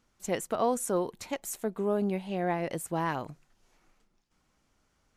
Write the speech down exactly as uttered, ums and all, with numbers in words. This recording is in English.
tips, but also tips for growing your hair out as well.